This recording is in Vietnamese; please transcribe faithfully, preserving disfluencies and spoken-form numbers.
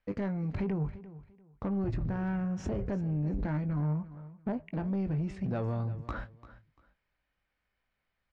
sẽ càng thay đổi. Con người chúng ta sẽ cần những cái nó đấy, đam mê và hy sinh. Dạ vâng.